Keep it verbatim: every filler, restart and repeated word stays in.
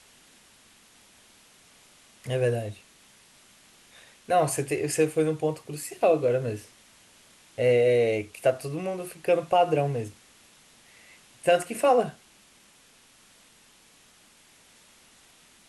É verdade. Não, você, te- você foi num ponto crucial agora mesmo. É que tá todo mundo ficando padrão mesmo. Tanto que fala.